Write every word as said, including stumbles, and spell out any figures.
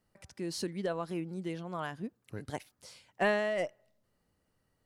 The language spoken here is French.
que celui d'avoir réuni des gens dans la rue. Oui. Bref. Euh,